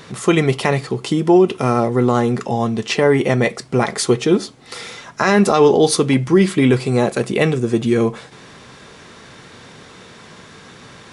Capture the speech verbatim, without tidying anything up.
fully mechanical keyboard uh, relying on the Cherry M X black switches. And I will also be briefly looking at, at the end of the video,